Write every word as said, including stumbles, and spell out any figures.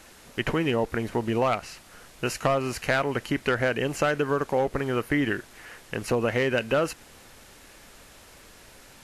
between the openings will be less. This causes cattle to keep their head inside the vertical opening of the feeder, and so the hay that does